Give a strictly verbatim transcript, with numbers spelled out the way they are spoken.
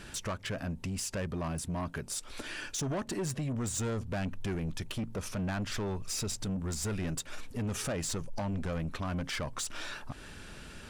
structure and destabilize markets. So what is the Reserve Bank doing to keep the financial system resilient in the face of ongoing climate shocks?